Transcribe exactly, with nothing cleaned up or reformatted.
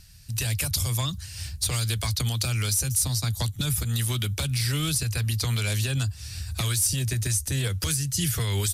était à quatre-vingts. Sur la départementale sept cent cinquante-neuf au niveau de Pas-de-Jeu, cet habitant de la Vienne a aussi été testé positif au